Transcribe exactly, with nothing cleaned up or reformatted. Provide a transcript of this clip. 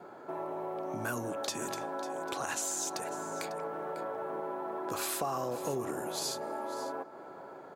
melted plastic, the foul odors